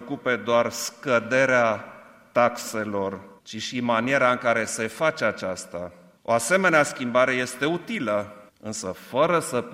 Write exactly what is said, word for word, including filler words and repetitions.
ocupe doar scăderea taxelor, ci și maniera în care se face aceasta. O asemenea schimbare este utilă, însă fără să